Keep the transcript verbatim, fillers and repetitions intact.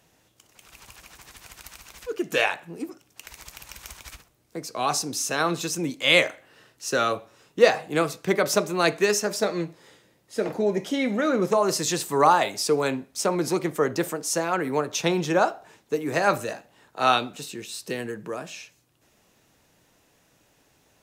Look at that. Makes awesome sounds just in the air. So, yeah, you know, pick up something like this, have something something cool. The key really with all this is just variety. So when someone's looking for a different sound or you want to change it up, that you have that. Um, just your standard brush.